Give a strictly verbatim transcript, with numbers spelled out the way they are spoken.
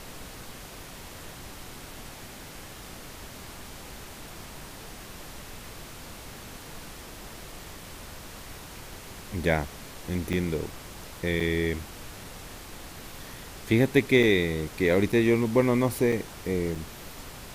Ya, entiendo. Eh, Fíjate que, que ahorita yo, no- bueno, no sé, eh,